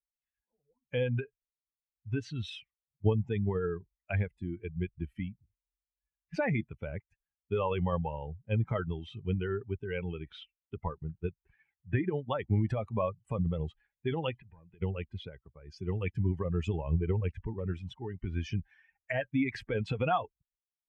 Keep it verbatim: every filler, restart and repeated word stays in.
And this is one thing where I have to admit defeat, because I hate the fact that Oli Marmol and the Cardinals, when they're with their analytics department, that they don't like, when we talk about fundamentals, they don't like to bunt, they don't like to sacrifice, they don't like to move runners along, they don't like to put runners in scoring position at the expense of an out.